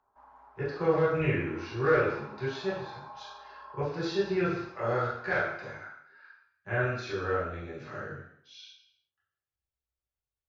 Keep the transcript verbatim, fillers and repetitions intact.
It covered news relevant to citizens of the city of Arcata and surrounding environments.